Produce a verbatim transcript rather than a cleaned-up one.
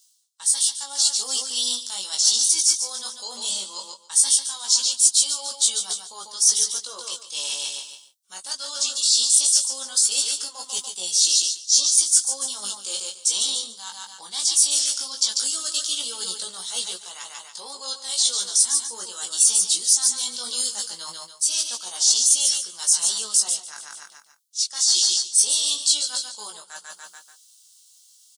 旭川市教育委員会は新設校の校名を旭川市立中央中学校とすることを決定。また同時に新設校の制服も決定し、新設校において全員が同じ制服を着用できるようにとの配慮から、統合対象のさん校ではにせんじゅうさんねんど入学の生徒から新制服が採用された。しかし、西苑中学校の